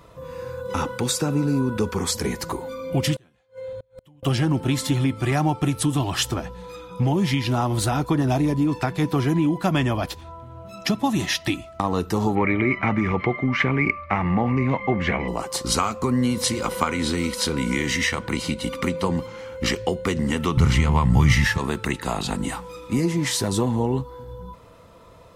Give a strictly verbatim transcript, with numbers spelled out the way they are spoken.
a postavili ju do prostriedku. Učiteľ, túto ženu pristihli priamo pri cudzoložstve. Mojžiš nám v zákone nariadil takéto ženy ukameňovať. Čo povieš ty? Ale to hovorili, aby ho pokúšali a mohli ho obžalovať. Zákonníci a farizei chceli Ježiša prichytiť pri tom, že opäť nedodržiava Mojžišove prikázania. Ježiš sa zohol